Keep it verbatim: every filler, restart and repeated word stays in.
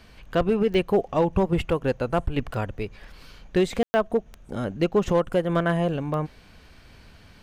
कभी भी देखो आउट ऑफ स्टॉक रहता था फ्लिपकार्ट पे। तो इसके अंदर आपको देखो शॉर्ट का ज़माना है, लंबा